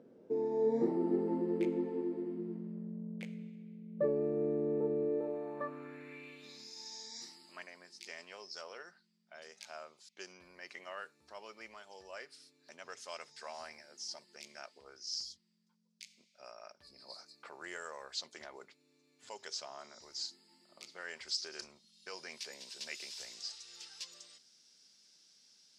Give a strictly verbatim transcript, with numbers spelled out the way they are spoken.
My name is Daniel Zeller. I have been making art probably my whole life. I never thought of drawing as something that was, uh, you know, a career or something I would focus on. It was, I was very interested in building things and making things.